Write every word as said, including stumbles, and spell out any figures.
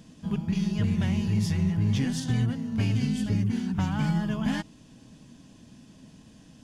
Would be amazing, just you and me. I don't have